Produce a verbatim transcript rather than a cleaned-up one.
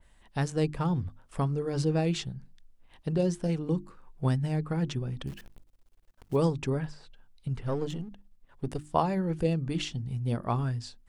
as they come from the reservation, and as they look when they are graduated, well-dressed, intelligent, with the fire of ambition in their eyes,